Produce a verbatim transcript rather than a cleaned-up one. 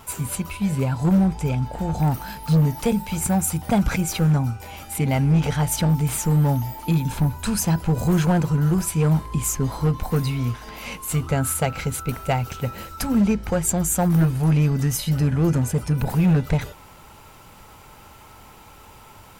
s'épuise et à remonter un courant d'une telle puissance est impressionnant. C'est la migration des saumons et ils font tout ça pour rejoindre l'océan et se reproduire. C'est un sacré spectacle. Tous les poissons semblent voler au-dessus de l'eau dans cette brume perpétuelle.